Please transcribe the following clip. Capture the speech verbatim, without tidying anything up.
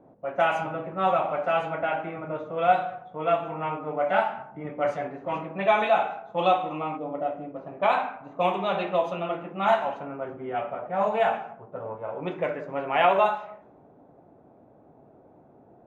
पचास मतलब कितना होगा, पचास बटा तीन मतलब सोलह, सोलह पूर्णांक दो बटा तीन परसेंट। डिस्काउंट कितने का मिला, सोलह पूर्णांक दो बटा तीन परसेंट का डिस्काउंट मिला। देखिए ऑप्शन नंबर कितना है, ऑप्शन नंबर बी आपका क्या हो गया, उत्तर हो गया। उम्मीद करते समझ में आया होगा।